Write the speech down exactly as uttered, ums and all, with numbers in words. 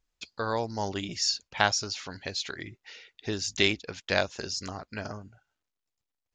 Earl Malise passes from history; his date of death is not known.